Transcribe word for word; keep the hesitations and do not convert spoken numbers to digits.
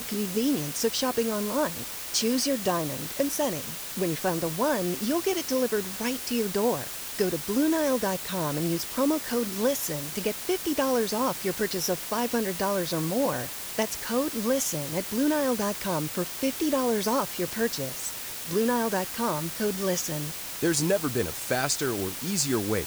Convenience of shopping online. Choose your diamond and setting. When you find the one, you'll get it delivered right to your door. Go to Blue Nile dot com and use promo code LISTEN to get fifty dollars off your purchase of five hundred dollars or more. That's code LISTEN at Blue Nile dot com for fifty dollars off your purchase. Blue Nile dot com, code LISTEN. There's never been a faster or easier way